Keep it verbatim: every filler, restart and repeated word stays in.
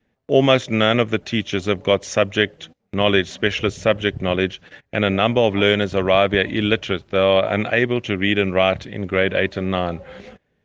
Almost none of the teachers have got subject knowledge, specialist subject knowledge, and a number of learners arrive here illiterate. They are unable to read and write in grade eight and nine.